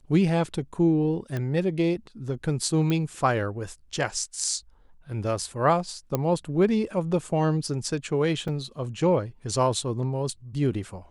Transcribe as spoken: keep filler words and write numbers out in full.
We have to cool and mitigate the consuming fire with jests, and thus for us the most witty of the forms and situations of joy is also the most beautiful.